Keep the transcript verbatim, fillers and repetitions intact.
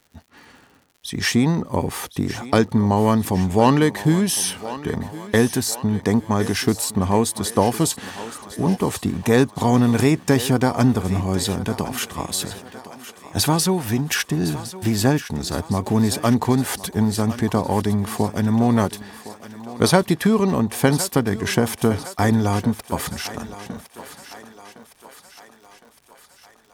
Sie schien auf die alten Mauern vom Vornlek-Hus, dem ältesten denkmalgeschützten Haus des Dorfes, und auf die gelbbraunen Reetdächer der anderen Häuser in der Dorfstraße. Es war so windstill wie selten seit Marconis Ankunft in Sankt Peter-Ording vor einem Monat, weshalb die Türen und Fenster der Geschäfte einladend offen standen.